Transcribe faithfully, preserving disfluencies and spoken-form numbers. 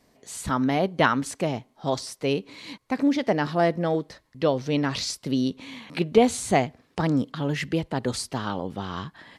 samé dámské hosty, tak můžete nahlédnout do vinařství, kde se paní Alžběta Dostálová